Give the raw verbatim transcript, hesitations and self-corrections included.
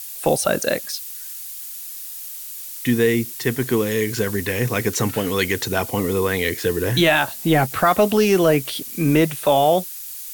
full-size eggs. Do they typically lay eggs every day? Like at some point will they get to that point where they're laying eggs every day? Yeah, yeah, probably like mid-fall.